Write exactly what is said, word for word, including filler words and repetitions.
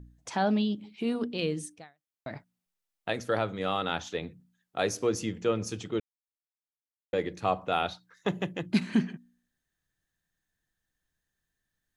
Tell me, who is Gareth Moore? Thanks for having me on, Aisling. I suppose you've done such a good job I could top that.